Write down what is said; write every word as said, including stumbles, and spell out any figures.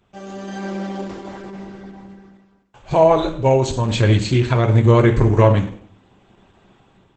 حال با عثمان شریفی، خبرنگار پروگرام